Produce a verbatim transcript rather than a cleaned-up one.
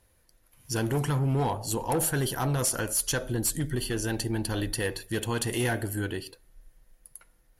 Sein dunkler Humor, so auffällig anders als Chaplins übliche Sentimentalität, wird heute eher gewürdigt.